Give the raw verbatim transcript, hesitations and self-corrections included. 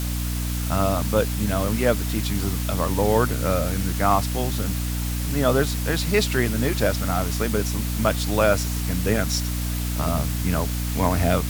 Uh, but, you know, you have the teachings of, of our Lord uh, in the Gospels, and, you know, there's there's history in the New Testament, obviously, but it's much less condensed. Uh, you know, we only have